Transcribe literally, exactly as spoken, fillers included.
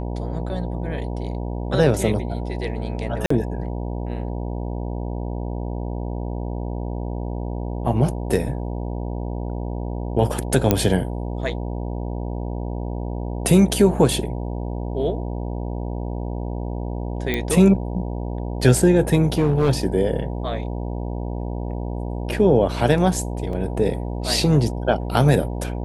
どのくらいのポピュラリティ？例えばそのテレビに出てる人間でも、テレビ出てるね。うん。あ、待って。わかったかもしれん。はい。天気予報士？お？というと？天女性が天気予報士で、はい。今日は晴れますって言われて、はい、信じたら雨だった。